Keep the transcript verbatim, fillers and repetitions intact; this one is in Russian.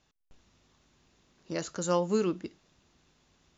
я сказал выруби